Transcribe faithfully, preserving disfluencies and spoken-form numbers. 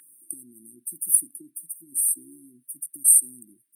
Tá, mano, o que que ficou, o que que vai ser, o que que tá sendo?